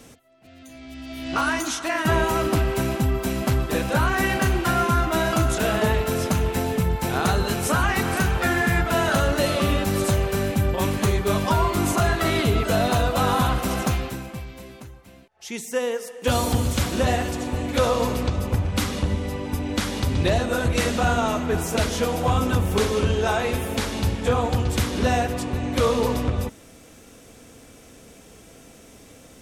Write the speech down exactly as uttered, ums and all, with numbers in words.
Ein Stern, der deinen Namen trägt, alle Zeiten überlebt und über unsere Liebe wacht. She says, don't let go, never give up, it's such a wonderful life. Don't let go.